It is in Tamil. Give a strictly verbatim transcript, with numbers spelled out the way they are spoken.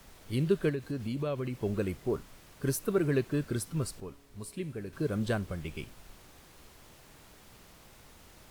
இந்துக்களுக்கு தீபாவளி பொங்கலைப் போல், கிறிஸ்தவர்களுக்கு கிறிஸ்துமஸ் போல், முஸ்லிம்களுக்கு ரம்ஜான் பண்டிகை.